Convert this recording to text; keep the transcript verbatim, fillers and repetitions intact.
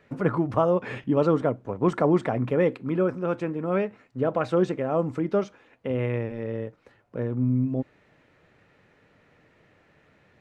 preocupado y vas a buscar. Pues busca, busca. En Quebec, mil novecientos ochenta y nueve, ya pasó y se quedaron fritos. Eh, eh,